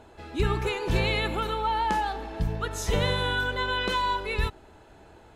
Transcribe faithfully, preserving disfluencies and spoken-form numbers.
You can give her the world, but she'll never love you.